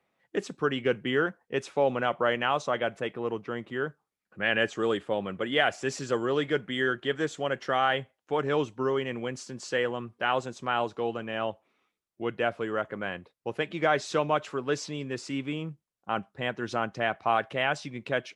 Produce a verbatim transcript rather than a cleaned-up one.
It's a pretty good beer. It's foaming up right now, so I got to take a little drink here. Man, it's really foaming. But yes, this is a really good beer. Give this one a try. Foothills Brewing in Winston-Salem, Thousand Smiles Golden Ale. Would definitely recommend. Well, thank you guys so much for listening this evening on Panthers on Tap podcast. You can catch